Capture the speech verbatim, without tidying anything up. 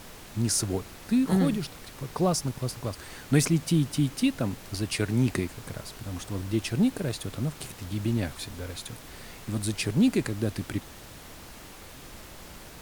не свой. Ты mm-hmm. ходишь, типа, классно, классно, классно. Но если идти, идти, идти, там, за черникой как раз, потому что вот где черника растет, она в каких-то ебенях всегда растет. И вот за черникой, когда ты при